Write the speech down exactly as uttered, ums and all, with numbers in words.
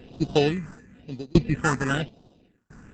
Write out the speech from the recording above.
Nicole, in the week before the last.